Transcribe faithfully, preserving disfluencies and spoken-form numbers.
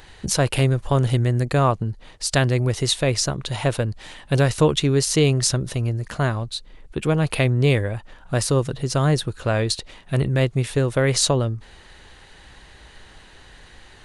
Once I came upon him in the garden, standing with his face up to heaven, and I thought he was seeing something in the clouds. But when I came nearer, I saw that his eyes were closed, and it made me feel very solemn.